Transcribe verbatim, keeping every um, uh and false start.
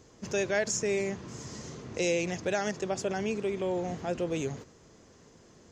De caerse, eh, inesperadamente pasó la micro y lo atropelló.